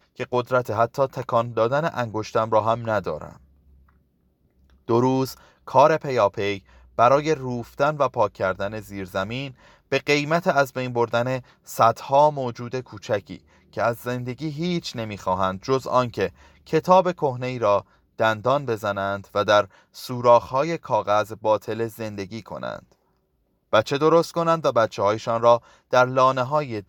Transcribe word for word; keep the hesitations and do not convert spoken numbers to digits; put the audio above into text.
که قدرت حتی تکان دادن انگشتم را هم ندارم. دو روز کار پیاپی برای روفتن و پاک کردن زیرزمین به قیمت از بین بردن صدها موجود کوچکی که از زندگی هیچ نمیخواهند جز آنکه کتاب کهنه‌ای را دندان بزنند و در سوراخ‌های کاغذ باطل زندگی کنند، بچه درست کنند و بچه هایشان را در لانه‌های